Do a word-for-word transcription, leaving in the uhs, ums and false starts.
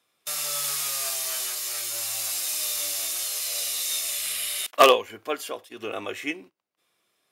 Alors, je ne vais pas le sortir de la machine.